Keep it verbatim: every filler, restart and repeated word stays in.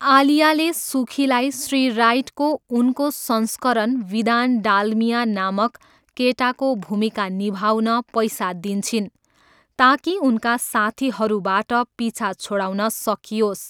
आलियाले सुखीलाई श्री राइटको उनको संस्करण विधान डालमिया नामक केटाको भूमिका निभाउन पैसा दिन्छिन् ताकि उनका साथीहरूबाट पिछा छोडाउन सकियोस्।